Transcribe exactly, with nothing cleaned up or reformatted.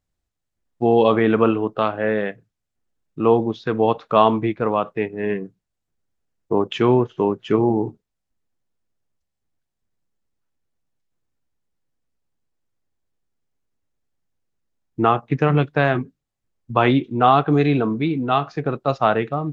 वो अवेलेबल होता है, लोग उससे बहुत काम भी करवाते हैं। सोचो सोचो। नाक की तरह लगता है? भाई नाक मेरी लंबी, नाक से करता सारे काम।